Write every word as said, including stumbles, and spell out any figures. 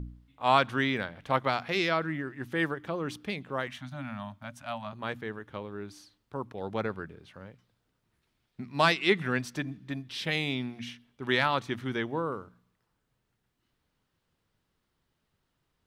Audrey, and I talk about, hey, Audrey, your, your favorite color is pink, right? She goes, no, no, no, that's Ella. My favorite color is purple, or whatever it is, right? My ignorance didn't, didn't change the reality of who they were.